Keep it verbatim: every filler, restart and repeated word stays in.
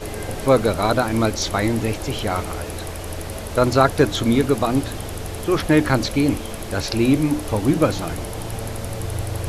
war gerade einmal zweiundsechzig Jahre alt. Dann sagte er zu mir gewandt, so schnell kann's gehen, das Leben vorüber sein.